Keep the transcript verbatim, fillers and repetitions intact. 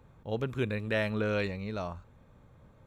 โอ้เป็นผื่นแดงๆเลยอย่างนี้เหรอ